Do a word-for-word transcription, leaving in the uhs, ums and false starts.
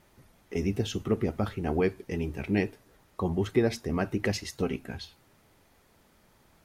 Edita su propia página web en Internet con búsquedas temáticas históricas.